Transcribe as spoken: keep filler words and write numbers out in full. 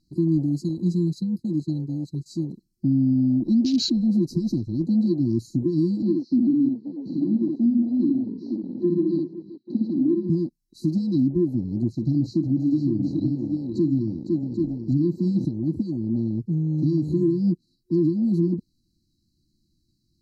给你留下印象深刻的这样的一场戏呢？嗯，应该是就是陈小豪跟这个许冠英二是时间的一部分呢，就是他们师徒之间有时候这个这个这个人分好人坏人呢，嗯，还有和人人为什么